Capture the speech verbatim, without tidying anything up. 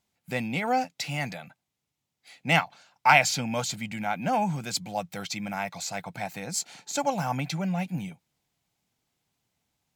Venera Tandon. Now, I assume most of you do not know who this bloodthirsty maniacal psychopath is, so allow me to enlighten you.